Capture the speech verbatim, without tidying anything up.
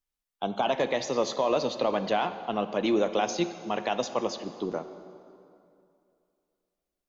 encara que aquestes escoles es troben ja, en el període clàssic, marcades per l'escriptura.